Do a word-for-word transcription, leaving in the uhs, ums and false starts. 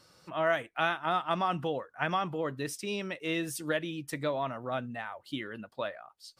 All right. I, I, I'm on board. I'm on board. This team is ready to go on a run now here in the playoffs.